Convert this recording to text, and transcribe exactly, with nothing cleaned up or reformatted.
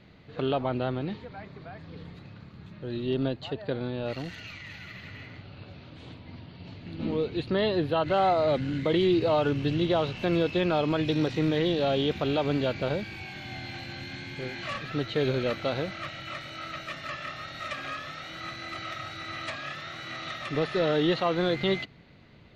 फल्ला बांधा है मैंने और ये मैं छेद करने जा रहा हूँ। इसमें ज़्यादा बड़ी और बिजली की आवश्यकता नहीं होती है, नॉर्मल डिग मशीन में ही ये फल्ला बन जाता है, तो इसमें छेद हो जाता है। बस ये सावधान रखें